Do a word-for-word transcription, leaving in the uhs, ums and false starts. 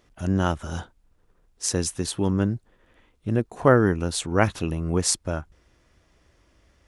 "Another," says this woman, in a querulous, rattling whisper.